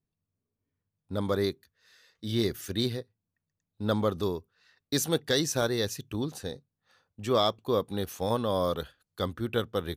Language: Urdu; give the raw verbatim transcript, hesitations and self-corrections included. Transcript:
نمبر ایک، یہ فری ہے۔ نمبر دو، اس میں کئی سارے ایسے ٹولز ہیں جو آپ کو اپنے فون اور کمپیوٹر پر